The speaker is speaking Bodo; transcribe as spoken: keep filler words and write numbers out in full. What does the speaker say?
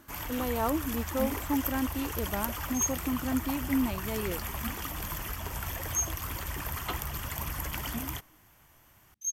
खोलायाव बिखौ संक्रान्ति एबा मकर संक्रान्ति बुंनाय जायो।